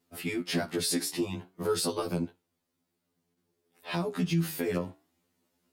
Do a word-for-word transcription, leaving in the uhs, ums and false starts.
Matthew chapter sixteen, verse eleven. How could you fail?